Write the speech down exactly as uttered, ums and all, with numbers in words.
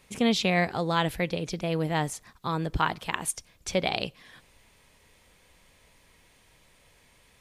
She's going to share a lot of her day-to-day with us on the podcast today.